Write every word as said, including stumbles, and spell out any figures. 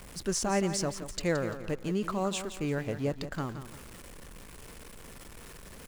was beside himself with terror, but any cause for fear had yet to come.